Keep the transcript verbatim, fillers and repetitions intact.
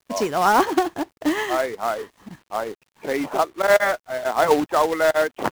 字啦嘛。係係係，其實咧誒喺澳洲咧，除